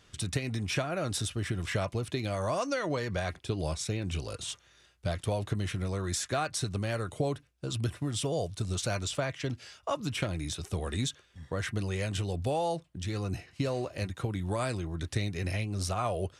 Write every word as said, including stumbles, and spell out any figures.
detained in China on suspicion of shoplifting are on their way back to Los Angeles. Pac twelve Commissioner Larry Scott said the matter, quote, has been resolved to the satisfaction of the Chinese authorities. Freshman LiAngelo Ball, Jalen Hill, and Cody Riley were detained in Hangzhou